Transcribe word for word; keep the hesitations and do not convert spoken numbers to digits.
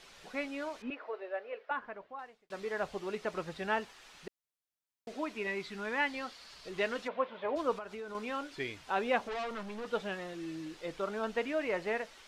Eugenio, hijo de Daniel Pájaro Juárez, que también era futbolista profesional de Jujuy, tiene diecinueve años. El de anoche fue su segundo partido en Unión. Sí. Había jugado unos minutos en el, el torneo anterior y ayer